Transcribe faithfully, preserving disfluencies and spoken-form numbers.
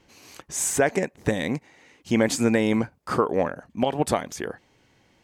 Second thing, he mentions the name Kurt Warner multiple times here.